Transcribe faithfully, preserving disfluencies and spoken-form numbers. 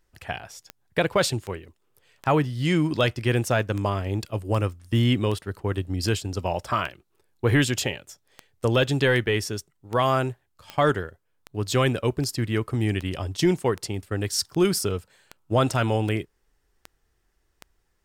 cast. Got a question for you. How would you like to get inside the mind of one of the most recorded musicians of all time? Well, here's your chance. The legendary bassist Ron Carter will join the Open Studio community on June fourteenth for an exclusive, one-time only